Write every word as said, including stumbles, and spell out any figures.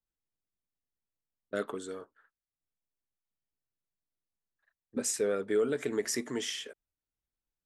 تاكوز اه. بس بيقول لك المكسيك مش